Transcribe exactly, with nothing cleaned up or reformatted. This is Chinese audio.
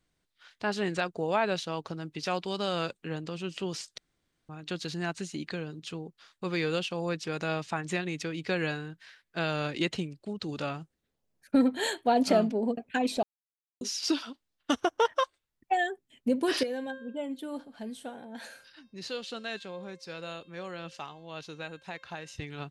但是你在国外的时候，可能比较多的人都是住 s- 啊，就只剩下自己一个人住，会不会有的时候会觉得房间里就一个人，呃，也挺孤独的？完全嗯，不会，太爽。是，你不觉得吗？一个人住很爽啊。你是不是那种会觉得没有人烦我，实在是太开心了？